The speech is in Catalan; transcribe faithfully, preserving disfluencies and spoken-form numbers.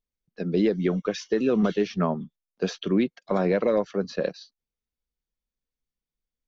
També hi havia un castell del mateix nom, destruït a la Guerra del Francès.